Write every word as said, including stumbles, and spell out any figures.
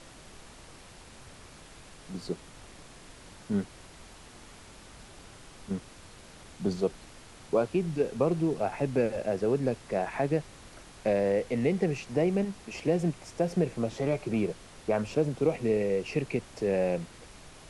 بالظبط. مم. مم. بالظبط. واكيد برضو احب ازود لك حاجه، آه، ان انت مش دايما مش لازم تستثمر في مشاريع كبيره. يعني مش لازم تروح لشركه،